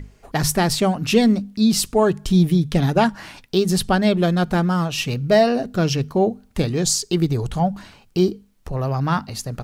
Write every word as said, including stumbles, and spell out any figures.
La station Gin eSport T V Canada est disponible notamment chez Bell, Cogeco, TELUS et Vidéotron et pour le moment, et c'est important,